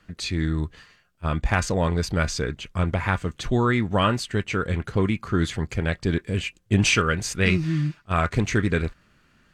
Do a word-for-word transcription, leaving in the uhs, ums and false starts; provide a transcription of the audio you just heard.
to um, pass along this message on behalf of Tori, Ron Stritcher, and Cody Cruz from Connected Insurance. They mm-hmm. uh, contributed